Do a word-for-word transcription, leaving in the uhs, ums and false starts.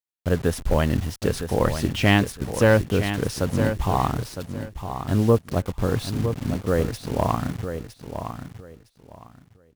But at this point in his discourse, it chanced that Zarathustra suddenly paused and looked like a person in the greatest alarm.